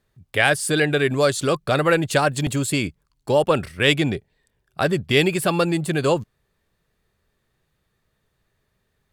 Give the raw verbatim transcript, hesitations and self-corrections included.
Gas cylinder ఇన్వాయిస్లో కనబడని ఛార్జ్ని చూసి కోపం రేగింది. అది దేనికి సంబంధించినదో